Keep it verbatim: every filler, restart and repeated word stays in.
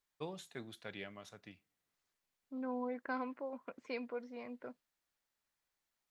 Dos te gustaría más a ti. No, el campo, cien por ciento.